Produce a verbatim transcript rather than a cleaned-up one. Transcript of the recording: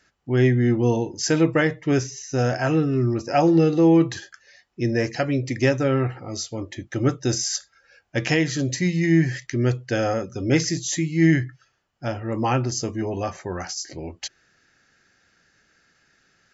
where we will celebrate with uh, Alan and with Elna Lord in their coming together. I just want to commit this occasion to you, commit uh, the message to you, uh, remind us of your love for us, Lord.